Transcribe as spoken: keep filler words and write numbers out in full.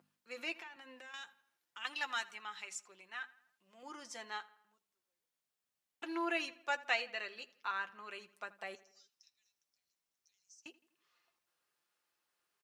ವಿವೇಕಾನಂದ ಆಂಗ್ಲ ಮಾಧ್ಯಮ ಹೈಸ್ಕೂಲಿನ ಮೂರು ಜನ ಆರ್ನೂರ ಇಪ್ಪತ್ತೈದರಲ್ಲಿ ಆರ್ನೂರ ಇಪ್ಪತ್ತೈದು